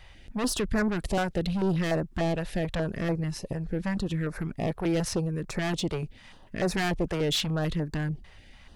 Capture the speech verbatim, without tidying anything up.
Mister Pembroke thought that he had a bad effect on Agnes, and prevented her from acquiescing in the tragedy as rapidly as she might have done.